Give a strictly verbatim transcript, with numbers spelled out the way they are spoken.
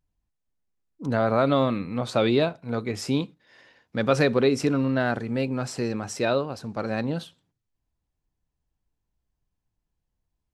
La verdad no, no sabía. Lo que sí, me pasa que por ahí hicieron una remake no hace demasiado, hace un par de años.